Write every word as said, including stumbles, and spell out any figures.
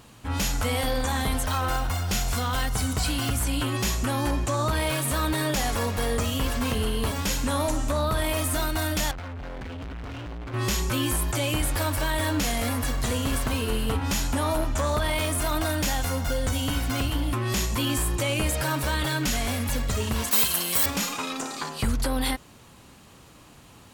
Their lines are far too cheesy. No boys on a level, believe me. No boys on a level. These days can't find a man to please me. No boys on a level, believe me. These days can't find a man to please me. You don't have